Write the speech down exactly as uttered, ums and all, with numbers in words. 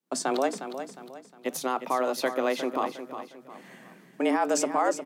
Assembly. Assembly. Assembly. It's not part of the circulation pump. When you have this apart,